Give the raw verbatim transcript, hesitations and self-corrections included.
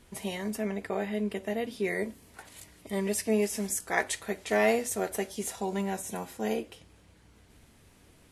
hand, so I'm going to go ahead and get that adhered. And I'm just going to use some Scotch Quick Dry, so it's like he's holding a snowflake.